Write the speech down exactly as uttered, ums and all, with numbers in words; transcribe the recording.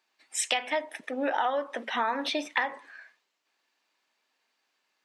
Scattered throughout the palm she said,